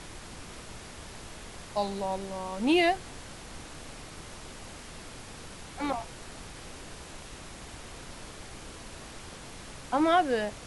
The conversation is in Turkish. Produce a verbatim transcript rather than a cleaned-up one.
Allah Allah. Niye? Ama ama abi